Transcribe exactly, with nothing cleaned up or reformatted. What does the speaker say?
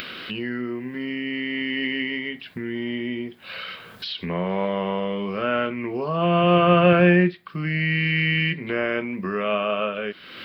You meet me, small and white, clean and bright.